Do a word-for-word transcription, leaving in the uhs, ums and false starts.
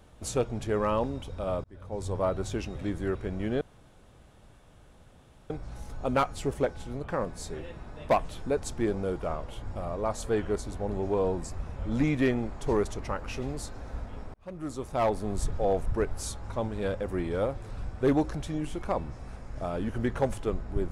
Uncertainty around uh, because of our decision to leave the European Union, and that's reflected in the currency. But let's be in no doubt, uh, Las Vegas is one of the world's leading tourist attractions. Hundreds of thousands of Brits come here every year. They will continue to come. Uh, you can be confident with